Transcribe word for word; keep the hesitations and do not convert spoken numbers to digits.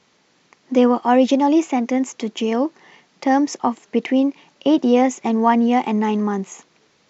they were originally sentenced to jail terms of between eight years and one year and nine months